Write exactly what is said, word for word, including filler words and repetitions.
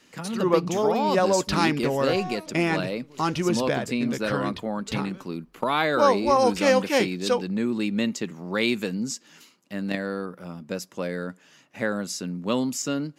kind through a glowing yellow time door they get to and play. onto his bed. Teams that are on quarantine time. include Priory, well, well, okay, who's undefeated, okay. so, the newly minted Ravens, and their uh, best player, Harrison Wilmson.